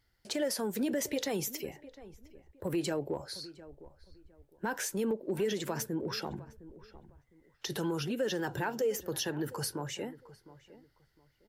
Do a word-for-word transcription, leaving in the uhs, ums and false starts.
Ciele są w niebezpieczeństwie, powiedział głos. Max nie mógł uwierzyć własnym uszom. Czy to możliwe, że naprawdę jest potrzebny w kosmosie?